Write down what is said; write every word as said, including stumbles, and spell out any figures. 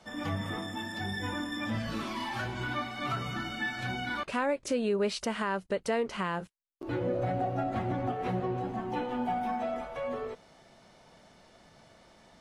Character you wish to have but don't have.